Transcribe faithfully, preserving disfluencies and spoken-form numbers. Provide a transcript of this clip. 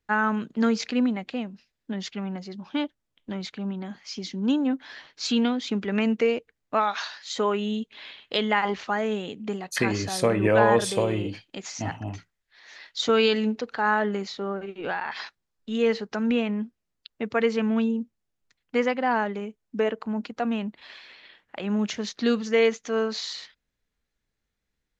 Am, no discrimina qué, no discrimina si es mujer, no discrimina si es un niño, sino simplemente, ah, soy el alfa de, de la Sí, casa, del soy yo, lugar, de... soy... Exacto. Ajá. Soy el intocable, soy... ah, y eso también me parece muy desagradable ver como que también hay muchos clubs de estos